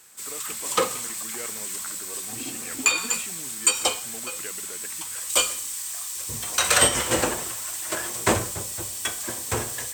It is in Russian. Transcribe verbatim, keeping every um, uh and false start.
Трассы посредством регулярного закрытого размещения, благодаря чему инвесторы смогут приобретать актив.